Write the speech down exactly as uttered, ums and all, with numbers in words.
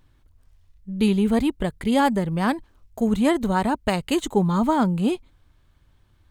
delivery પ્રક્રિયા દરમિયાન courier દ્વારા પેકેજ ગુમાવવા અંગે